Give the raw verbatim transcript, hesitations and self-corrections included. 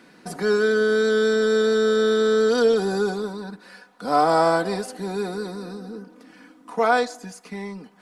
Good. God is good. Christ is King.